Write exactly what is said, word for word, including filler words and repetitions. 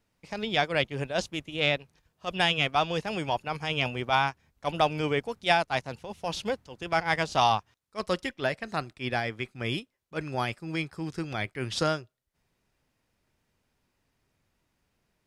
Khán thính giả của đài truyền hình ét bê tê en, hôm nay ngày ba mươi tháng mười một năm hai nghìn không trăm mười ba, cộng đồng người Việt quốc gia tại thành phố Fort Smith thuộc tiểu bang Arkansas có tổ chức lễ khánh thành kỳ đài Việt Mỹ bên ngoài khuôn viên khu thương mại Trường Sơn.